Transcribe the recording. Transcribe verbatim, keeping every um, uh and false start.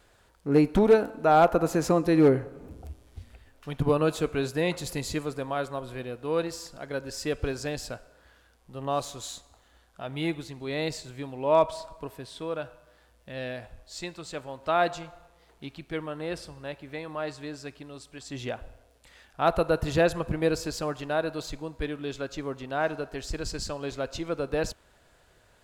Leitura da ata da sessão anterior. Muito boa noite, senhor presidente, extensivo aos demais novos vereadores. Agradecer a presença dos nossos amigos imbuenses, Vilmo Lopes, a professora. É, sintam-se à vontade e que permaneçam, né, que venham mais vezes aqui nos prestigiar. Ata da trigésima primeira sessão ordinária do segundo período legislativo ordinário, da terceira sessão legislativa da décima